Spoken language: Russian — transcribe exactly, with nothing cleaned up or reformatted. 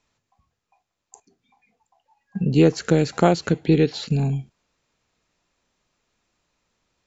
детская сказка перед сном